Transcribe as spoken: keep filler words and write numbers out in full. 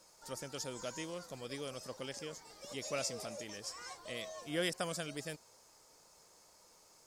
nuestros centros educativos, como digo, de nuestros colegios y escuelas infantiles. Eh, y hoy estamos en el Vicente